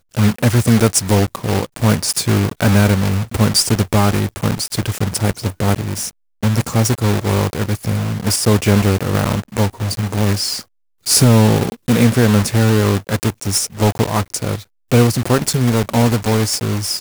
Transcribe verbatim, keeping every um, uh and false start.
I mean, everything that's vocal points to anatomy, points to the body, points to different types of bodies. In the classical world, everything is so gendered around vocals and voice. So in Aim for Ontario, I did this vocal octet. But it was important to me that all the voices